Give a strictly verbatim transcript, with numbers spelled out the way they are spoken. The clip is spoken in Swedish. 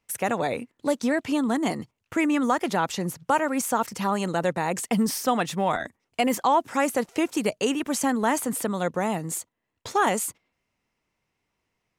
Getaway, like European linen, premium luggage options, buttery soft Italian leather bags, and so much more. And is all priced at fifty to eighty percent less than similar brands. Plus,